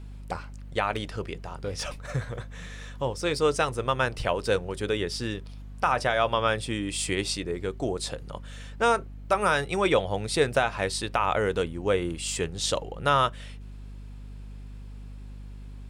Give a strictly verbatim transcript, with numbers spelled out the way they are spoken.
打压力特别大那种哦，所以说这样子慢慢调整，我觉得也是大家要慢慢去学习的一个过程哦。那当然，因为永宏现在还是大二的一位选手，那